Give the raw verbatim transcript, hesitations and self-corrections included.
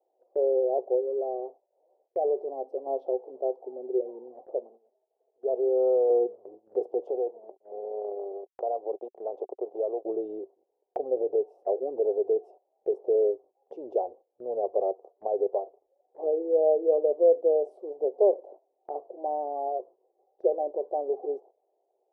acolo la Teatrul Național și au cântat cu mândrie imnul României. Iar despre cele care am vorbit la începutul dialogului, cum le vedeți sau unde le vedeți peste cinci ani, nu neapărat mai departe? Păi eu le văd sus de tot. Acum, cel mai important lucru